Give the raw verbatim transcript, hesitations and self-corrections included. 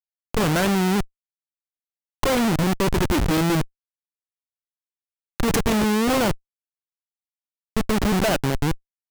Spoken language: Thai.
ก่อนหน้านี้ก็เห็นมันเป็นปกติดีคือจะไปรู้หรอที่เป็นคนแบบนี้